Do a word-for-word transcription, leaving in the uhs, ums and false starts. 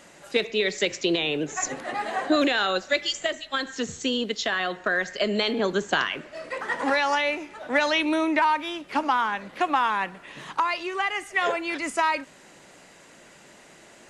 fifty or sixty names. Who knows? Ricky says he wants to see the child first, and then he'll decide. Really? Really, Moondoggy? Come on, come on. All right, you let us know when you decide.